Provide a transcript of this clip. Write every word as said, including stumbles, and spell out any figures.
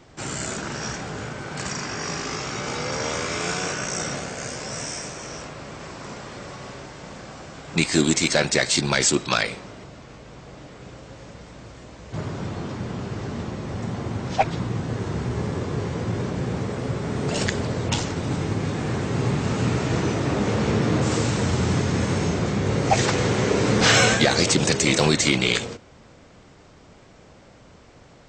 นี่คือวิธีการแจกชิ้นไม้สูตรใหม่อยากให้ชิมทันทีต้องวิธีนี้